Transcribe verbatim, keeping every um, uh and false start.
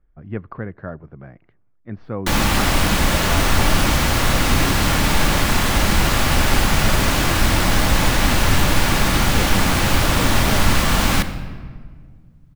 uh, you have a credit card with the bank. And so